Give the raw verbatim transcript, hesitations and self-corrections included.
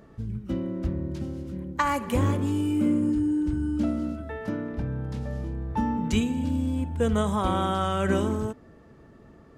I got you deep in the heart of